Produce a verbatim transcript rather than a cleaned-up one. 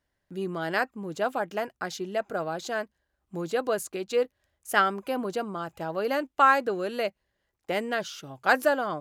विमानांत म्हज्या फाटल्यान आशिल्ल्या प्रवाशान म्हजे बसकेचेर सामके म्हज्या माथ्यावयल्यान पांय दवरले तेन्ना शॉकाद जालों हांव.